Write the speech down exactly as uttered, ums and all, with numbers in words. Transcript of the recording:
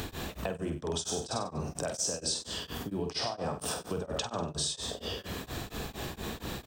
every boastful tongue that says, "We will triumph with our tongues."